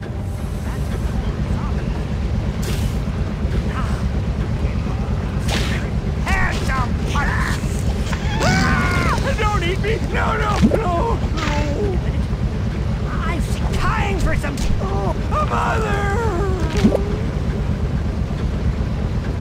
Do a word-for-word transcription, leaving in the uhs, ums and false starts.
Don't eat me! No, no, no, no! I'm dying for some... Oh, a mother!